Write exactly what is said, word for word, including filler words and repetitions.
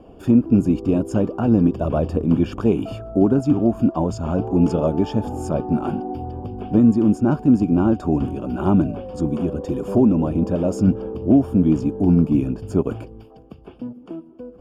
finden sich derzeit alle Mitarbeiter im Gespräch oder sie rufen außerhalb unserer Geschäftszeiten an. Wenn Sie uns nach dem Signalton Ihren Namen sowie Ihre Telefonnummer hinterlassen, rufen wir Sie umgehend zurück.